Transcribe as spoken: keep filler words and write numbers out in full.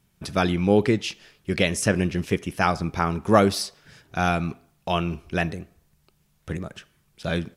to value mortgage, you're getting seven hundred fifty thousand pounds gross um, on lending, pretty much. So